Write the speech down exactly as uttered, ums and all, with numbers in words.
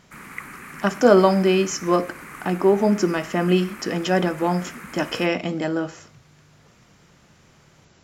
After a long day's work, I go home to my family to enjoy their warmth, their care and their love.